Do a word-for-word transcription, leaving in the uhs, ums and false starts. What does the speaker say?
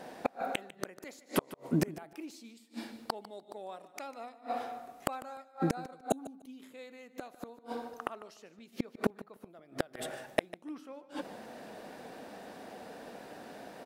el pretexto de la crisis como coartada para dar un tijeretazo a los servicios públicos fundamentales e incluso